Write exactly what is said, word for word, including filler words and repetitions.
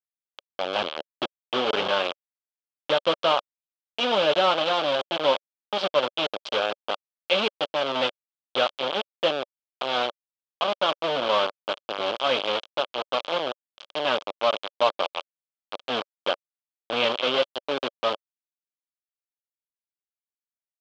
Juuri näin. Ja tota, Timo ja Jaana, Jaana ja Timo, tosi paljon kiitoksia, että ehitte tänne. Ja, ja nyt ää, aletaan puhumaan tästä aiheesta, joka on sinänsä varsin vakava ja synkkä. Meidän ei ehkä tyydyttää